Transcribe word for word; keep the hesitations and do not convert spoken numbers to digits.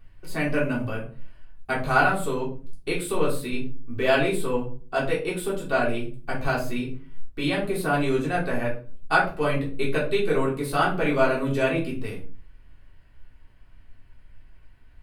Centre number ਅਠਾਰਾਂ ਸੌ, ਇੱਕ ਸੌ ਅੱਸੀ, ਬਿਆਲੀ ਸੌ ਅਤੇ ਇੱਕ ਸੌ ਚੁਤਾਲੀ, ਅਠਾਸੀ ਪੀ ਐੱਮ ਕਿਸਾਨ ਯੋਜਨਾ ਤਹਿਤ ਅੱਠ ਪੋਇੰਟ ਇਕੱਤੀ ਕਰੋੜ ਕਿਸਾਨ ਪਰਿਵਾਰਾਂ ਨੂੰ ਜਾਰੀ ਕੀਤੇ।